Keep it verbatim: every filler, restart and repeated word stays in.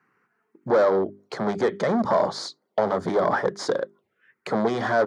Well, can we get Game Pass on a V R headset? Can we have